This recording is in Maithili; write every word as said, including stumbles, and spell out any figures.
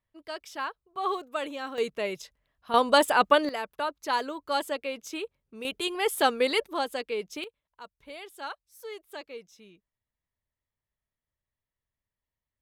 कक्षा बहुत बढ़िया होइत अछि। हम बस अपन लैपटॉप चालू कऽ सकैत छी, मीटिंगमे सम्मिलित भऽ सकैत छी आ फेरसँ सूति सकैत छी।